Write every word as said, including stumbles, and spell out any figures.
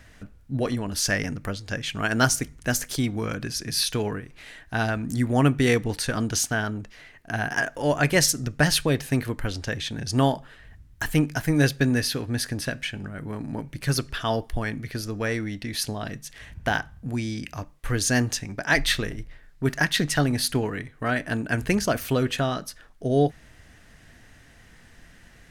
what you want to say in the presentation, right? And that's the that's the key word is is story. Um, you want to be able to understand, uh, or I guess the best way to think of a presentation is not. I think I think there's been this sort of misconception, right? When, when, because of PowerPoint, because of the way we do slides, that we are presenting, but actually we're actually telling a story, right? And and things like flowcharts or